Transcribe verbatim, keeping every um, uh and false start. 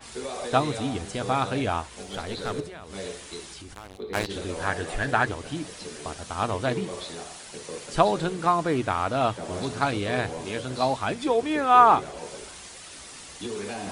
张吉眼前发黑啊，啥也看不见了。其他人还是对他是拳打脚踢，把他打倒在地。乔成刚被打得苦不堪言，连声高喊：“救命啊！”